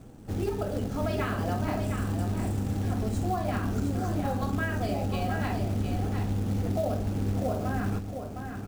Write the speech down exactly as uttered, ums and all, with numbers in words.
ที่คนอื่นเข้าไปด่าแล้วแบบไม่ด่าแล้วแบบหาตัวช่วยอ่ะช่วยมากๆเลยอ่ะแกแล้วแบบแกแล้วแบบโกรธโกรธมากโกรธมาก